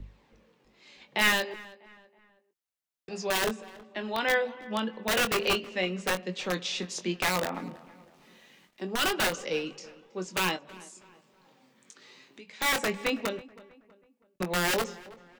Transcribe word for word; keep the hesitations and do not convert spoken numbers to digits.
And was, and one are, one, what are the eight things that the church should speak out on? And one of those eight was violence. Because I think when the world,